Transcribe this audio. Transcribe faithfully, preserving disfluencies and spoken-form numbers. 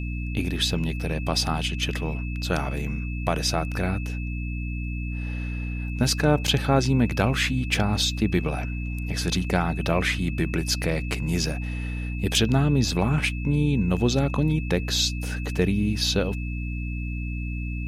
i když jsem některé pasáže četl, co já vím, padesátkrát. Dneska přecházíme k další části Bible, jak se říká, k další biblické knize. Je před námi zvláštní novozákonní text, který se